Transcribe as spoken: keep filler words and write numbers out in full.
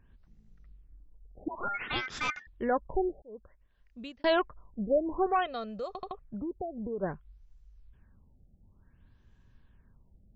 লক্ষণ সুখ, বিধায়ক ব্রহ্মময় নন্দ, দীপক বেরা।